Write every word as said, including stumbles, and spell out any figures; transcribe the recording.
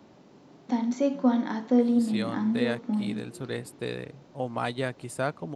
Tan Se Quan, Arthur Lee Min, Ang De Luk aquí Mun. del sureste de Omaya, quizá como